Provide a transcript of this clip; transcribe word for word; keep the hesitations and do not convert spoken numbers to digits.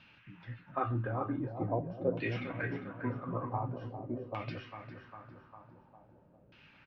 Abu Dhabi ist die Hauptstadt der Vereinigten Arabischen Emirate.